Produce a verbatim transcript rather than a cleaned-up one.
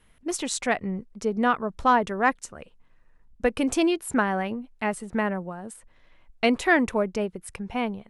Mister Stretton did not reply directly, but continued smiling, as his manner was, and turned toward David's companion.